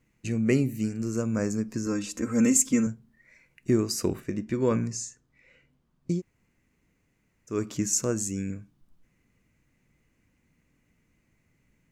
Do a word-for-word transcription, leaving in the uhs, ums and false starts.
Sejam bem-vindos a mais um episódio de Terror na Esquina. Eu sou o Felipe Gomes e estou aqui sozinho.